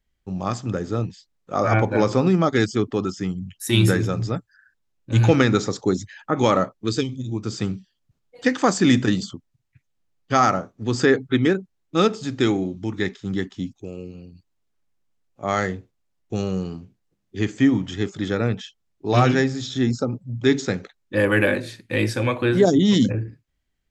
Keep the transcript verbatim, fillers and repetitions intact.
No máximo dez anos. A, a Ah, tá. população não emagreceu toda assim em Sim, sim, dez anos, sim. né? E Uhum. comendo essas coisas. Agora, você me pergunta assim, o que é que facilita isso? Cara, você, primeiro, antes de ter o Burger King aqui com, ai, com refil de refrigerante, lá já Uhum. existia isso há- desde sempre. É verdade. É, isso é uma coisa E que aí, acontece.